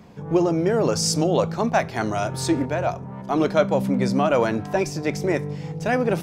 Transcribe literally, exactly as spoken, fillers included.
Will a mirrorless, smaller, compact camera suit you better? I'm Luke Hopewell from Gizmodo, and thanks to Dick Smith, today we're going to